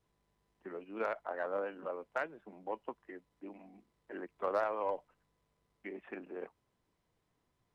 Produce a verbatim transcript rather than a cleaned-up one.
que lo ayuda a ganar el balotaje. Es un voto que de un electorado que es el de